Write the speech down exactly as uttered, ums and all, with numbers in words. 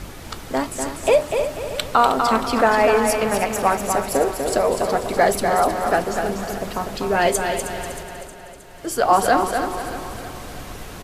that's it. I'll talk to you guys in my next Vlogmas episode, so I'll talk to you guys tomorrow. God, this I'll talk to you guys. This is awesome.